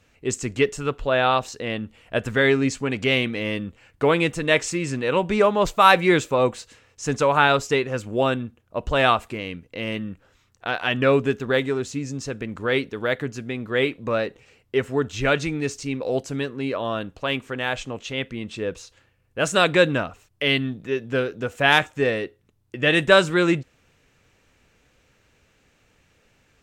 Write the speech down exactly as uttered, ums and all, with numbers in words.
is to get to the playoffs and at the very least win a game. And going into next season, it'll be almost five years, folks, since Ohio State has won a playoff game. And I, I know that the regular seasons have been great. The records have been great. But if we're judging this team ultimately on playing for national championships, that's not good enough. And the the, the fact that that it does really